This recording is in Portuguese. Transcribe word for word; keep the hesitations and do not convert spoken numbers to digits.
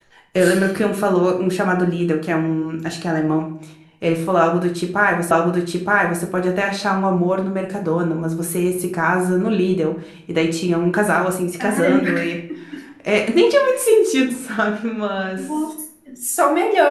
Eu lembro que um falou, um chamado Lidl, que é um, acho que é alemão, ele falou algo do tipo, ah, você, algo do tipo, ah, você pode até achar um amor no Mercadona, mas você se casa no Lidl. E daí tinha um casal assim se casando Ai, e é, nem tinha muito sentido, sabe? Mas nossa, só melhor.